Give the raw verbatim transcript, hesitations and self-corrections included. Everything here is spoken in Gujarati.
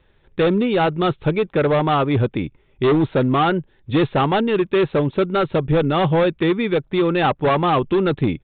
તેમની યાદમાં સ્થગિત કરવામાં આવી હતી એવું સન્માન જે સામાન્ય રીતે સંસદના સભ્ય ન હોય તેવી વ્યક્તિઓને આપવામાં આવતું નથી.